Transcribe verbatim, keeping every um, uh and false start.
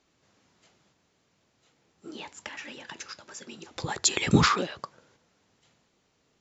Нет, скажи, я хочу, чтобы за меня платили, мужик.